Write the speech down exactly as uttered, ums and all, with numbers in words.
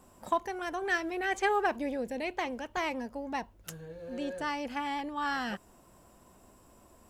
คบกันมาต้องนานไม่น่าเชื่อว่าแบบอยู่ๆจะได้แต่งก็แต่งอะกูแบบดีใจแทนว่า